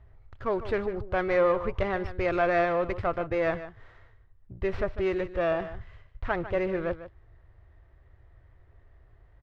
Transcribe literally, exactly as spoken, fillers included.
coacher hotar med att skicka hem spelare, och det är klart att det, det sätter ju lite tankar i huvudet.